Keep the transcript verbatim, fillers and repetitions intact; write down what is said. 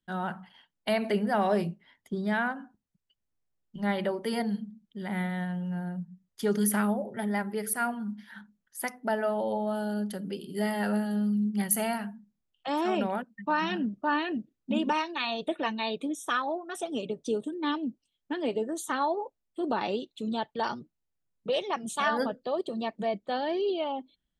Đó, em tính rồi thì nhá, ngày đầu tiên là ờ, chiều thứ sáu là làm việc xong, xách ba lô, ờ, chuẩn bị ra ờ, nhà xe. Ê, Sau đó là- khoan, khoan, ừ, đi ba ngày tức là ngày thứ sáu nó sẽ nghỉ được chiều thứ năm, nó nghỉ được thứ sáu, thứ bảy, chủ nhật lận. Biết làm sao mà ừ, tối chủ nhật về tới